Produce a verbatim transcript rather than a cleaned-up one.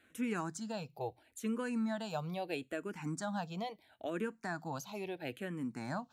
둘 여지가 있고 증거인멸의 염려가 있다고 단정하기는 어렵다고 사유를 밝혔는데요.